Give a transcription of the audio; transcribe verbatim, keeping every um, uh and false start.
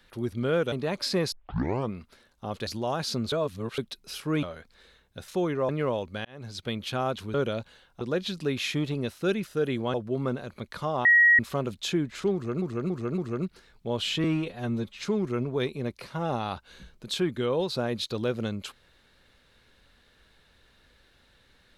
with murder and access run after his licence of Route three. A four-year-old man has been charged with murder, allegedly shooting a thirty thirty-one-year-old woman at Mackay in front of two children while she and the children were in a car. The two girls, aged eleven and twelve,